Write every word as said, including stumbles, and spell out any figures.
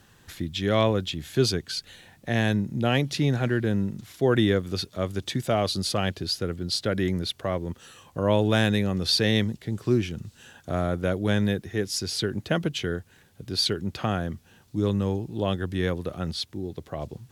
geology, physics, and one thousand nine hundred forty of the, of the two thousand scientists that have been studying this problem are all landing on the same conclusion, uh, that when it hits a certain temperature at this certain time, we'll no longer be able to unspool the problem.